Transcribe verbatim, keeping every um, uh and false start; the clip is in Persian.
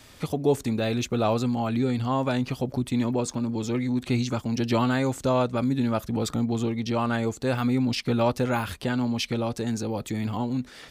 که خب گفتیم دلیلش به لحاظ مالی و اینها و اینکه خب کوتینیو بازیکن بزرگی بود که هیچ وقت اونجا جا نیافتاد و میدونی وقتی بازیکن بزرگی جا نیافته همه مشکلات رختکن و مشکلات انضباطی و اینها اون